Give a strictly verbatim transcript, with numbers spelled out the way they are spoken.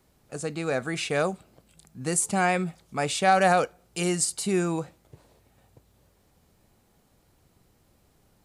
as I do every show, this time my shout out is to